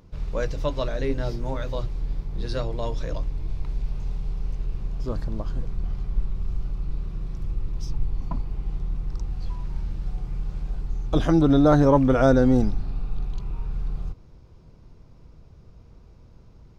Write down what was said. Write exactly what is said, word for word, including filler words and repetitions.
ويتفضل علينا بموعظة جزاه الله خيرا. جزاك الله خير. الحمد لله رب العالمين،